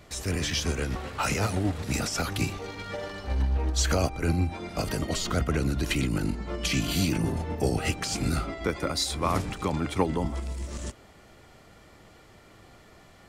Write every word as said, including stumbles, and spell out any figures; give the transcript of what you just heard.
Regissøren Hayao Miyazaki. Skaperen av den Oscar-belønnede filmen Chihiro og heksene. Dette er svært gammel trolldom.